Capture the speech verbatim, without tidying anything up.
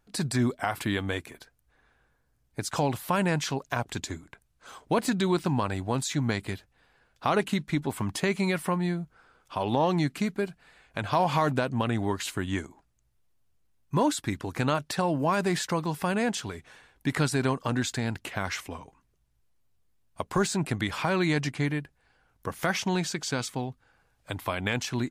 What to do after you make it. It's called financial aptitude. What to do with the money once you make it, how to keep people from taking it from you, how long you keep it, and how hard that money works for you. Most people cannot tell why they struggle financially because they don't understand cash flow. A person can be highly educated, professionally successful, and financially